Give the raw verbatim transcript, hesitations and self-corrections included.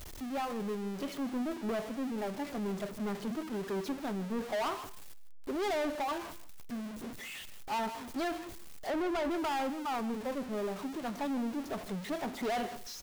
video thì mình check xuống Facebook được, thế nên mình làm cách là mình tập nhạc chính thức thì từ trước là mình vui có. Đúng rồi, có. Ừ. À, nhưng nhưng mà nhưng mà nhưng mà mình có thể là không thích đọc sách nhưng mình thích đọc tiểu thuyết, đọc truyện.